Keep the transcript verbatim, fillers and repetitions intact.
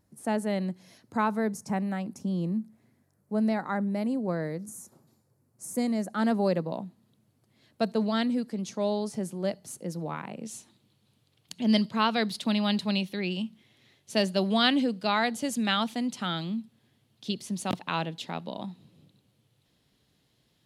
It says in Proverbs ten nineteen, when there are many words, sin is unavoidable, but the one who controls his lips is wise. And then Proverbs twenty-one twenty-three says, the one who guards his mouth and tongue keeps himself out of trouble.